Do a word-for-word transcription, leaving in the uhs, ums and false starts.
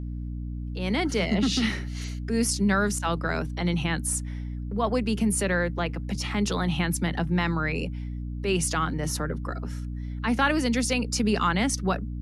in a dish, boost nerve cell growth and enhance what would be considered like a potential enhancement of memory based on this sort of growth. I thought it was interesting, to be honest, what